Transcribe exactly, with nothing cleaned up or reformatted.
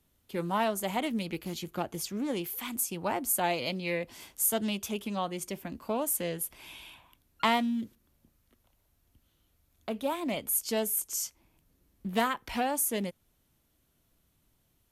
you're miles ahead of me because you've got this really fancy website and you're suddenly taking all these different courses. And again, it's just that person